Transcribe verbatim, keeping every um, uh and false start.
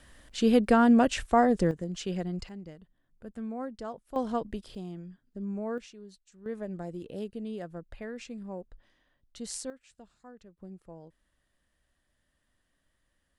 She had gone much farther than she had intended, but the more doubtful help became, the more she was driven by the agony of a perishing hope to search the heart of Wingfold.